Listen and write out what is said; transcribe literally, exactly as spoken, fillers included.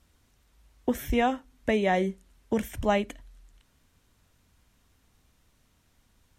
Wthio, beiau, wrthblaid.